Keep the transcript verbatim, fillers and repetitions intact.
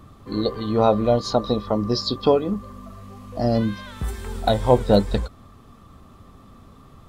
you have learned something from this tutorial, and I hope that the